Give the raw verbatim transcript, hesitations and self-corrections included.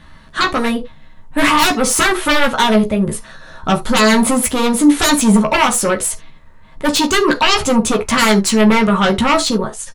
Happily, her head was so full of other things, of plans and schemes and fancies of all sorts, that she didn't often take time to remember how tall she was.